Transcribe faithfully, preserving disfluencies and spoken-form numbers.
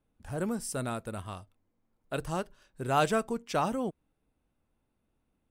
धर्म सनातनः अर्थात राजा को चारों